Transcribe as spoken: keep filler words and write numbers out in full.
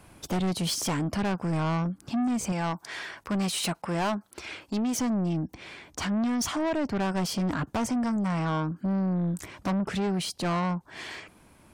기다려주시지 않더라고요. 힘내세요. 보내주셨고요. 이미선님, 작년 사월에 돌아가신 아빠 생각나요. 음, 너무 그리우시죠?